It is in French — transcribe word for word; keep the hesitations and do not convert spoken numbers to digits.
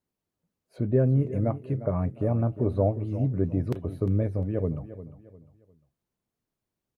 Ce dernier est marqué par un cairn imposant visible des autres sommets environnants.